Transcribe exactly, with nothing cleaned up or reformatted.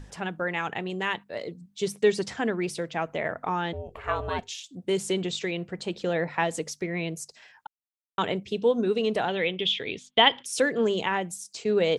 ton of burnout. I mean, that uh, just, there's a ton of research out there on how much this industry in particular has experienced and people moving into other industries. That certainly adds to it.